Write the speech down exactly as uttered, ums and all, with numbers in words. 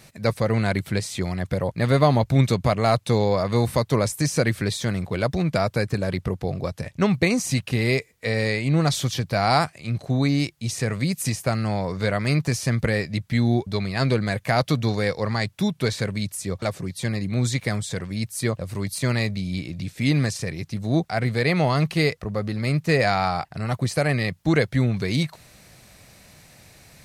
È da fare una riflessione, però. Ne avevamo appunto parlato, avevo fatto la stessa riflessione in quella puntata e te la ripropongo a te. Non pensi che eh, in una società in cui i servizi stanno veramente sempre di più dominando il mercato, dove ormai tutto è servizio, la fruizione di musica è un servizio, la fruizione di, di film e serie tv, arriveremo anche probabilmente a, a non acquistare neppure più un veicolo?